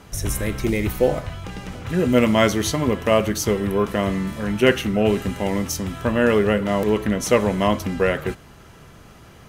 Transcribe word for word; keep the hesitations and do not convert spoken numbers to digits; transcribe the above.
since nineteen eighty-four. Here at Minimizer, some of the projects that we work on are injection molded components, and primarily right now we're looking at several mounting brackets.